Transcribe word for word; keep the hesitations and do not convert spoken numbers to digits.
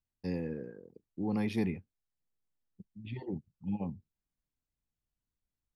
آه، ونيجيريا. نيجيريا. آه.